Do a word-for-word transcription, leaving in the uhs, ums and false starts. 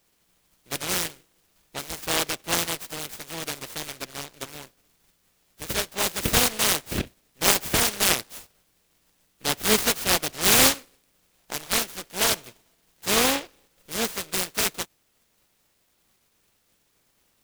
When you saw the planets going to good and the sun and the moon, the moon. He said it was the same night, not same night, that Yusuf saw the dream, and Yusuf led to Yusuf being taken.